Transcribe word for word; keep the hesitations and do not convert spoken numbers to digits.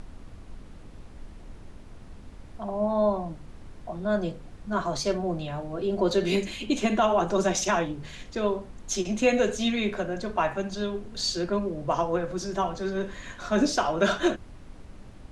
哦，哦，那你那好羡慕你啊！我英国这边一天到晚都在下雨，就晴天的几率可能就百分之十跟五吧，我也不知道，就是很少的。